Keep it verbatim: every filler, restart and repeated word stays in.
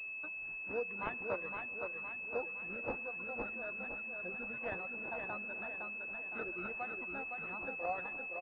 वो डिमांड कर रहे हैं। तो ये सब जब हल्की फुल्की हल्की फुल्की काम करना है, काम करना है, ये पार्ट यहाँ से ब्रॉड है।